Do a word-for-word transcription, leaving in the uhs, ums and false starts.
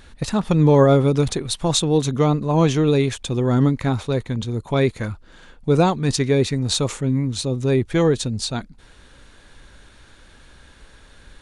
It happened, moreover, that it was possible to grant large relief to the Roman Catholic and to the Quaker without mitigating the sufferings of the Puritan sect.